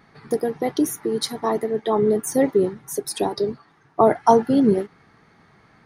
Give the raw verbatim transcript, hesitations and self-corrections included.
The Grubetti speech have either a dominant Serbian substratum or Albanian.